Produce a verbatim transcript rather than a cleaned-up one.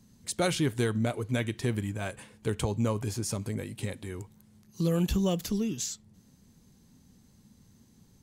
especially if they're met with negativity that they're told, no, this is something that you can't do. Learn to love to lose.